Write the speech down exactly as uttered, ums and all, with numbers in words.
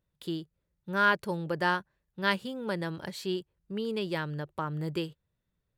ꯉꯥ ꯊꯣꯡꯕꯗ ꯉꯥꯍꯤꯡ ꯃꯅꯝ ꯑꯁꯤ ꯃꯤꯅ ꯌꯥꯝꯅ ꯄꯥꯝꯅꯗꯦ꯫